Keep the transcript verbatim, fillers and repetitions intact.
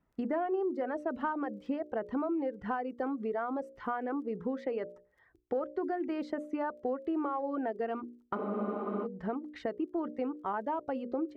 इदानीं जनसभामध्ये प्रथमं निर्धारितं विरामस्थानं विभूषयत्। पोर्तुगल् देशस्य पोर्टिमाओ नगरम् युद्धं क्षतिपूर्तिम् आदापयितुं